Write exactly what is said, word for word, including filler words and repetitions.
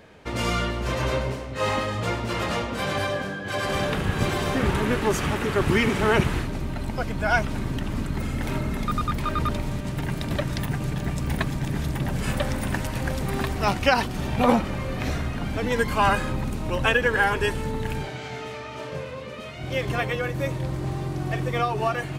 Dude, my nipples, I think, are bleeding already. I'm fucking dying. Oh God. Oh. Let me in the car. We'll edit around it. Ian, can I get you anything? Anything at all? Water?